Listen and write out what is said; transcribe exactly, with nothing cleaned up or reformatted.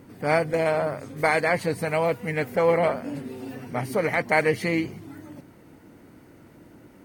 فهذا بعد عشر سنوات من الثورة ما حصل حتى على شيء.